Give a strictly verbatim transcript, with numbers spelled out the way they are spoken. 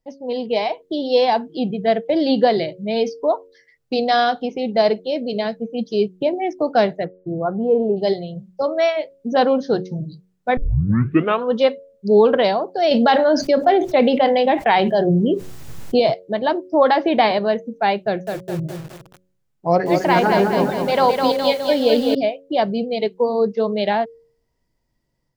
मिल गया है कि ये अब इधर पे लीगल है, मैं इसको बिना किसी डर के, बिना किसी चीज के मैं इसको कर सकती हूँ, अब ये लीगल नहीं है, तो मैं जरूर सोचूंगी। बट इतना मुझे बोल रहे हो तो एक बार मैं उसके ऊपर स्टडी करने का ट्राई करूंगी, ये मतलब थोड़ा सी डाइवर्सिफाई कर सकती हूँ। और मैं ट्राई करूंगी। मेरा ओपिनियन तो यही है कि अभी मेरे को जो मेरा